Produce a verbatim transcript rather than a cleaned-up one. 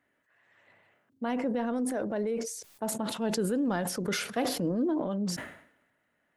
Maike, wir haben uns ja überlegt, was macht heute Sinn, mal zu besprechen. Und